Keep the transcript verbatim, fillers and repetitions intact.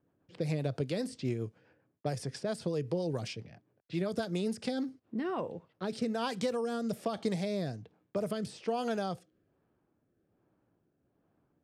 the hand up against you by successfully bull rushing it. Do you know what that means, Kim? No. I cannot get around the fucking hand, but if I'm strong enough,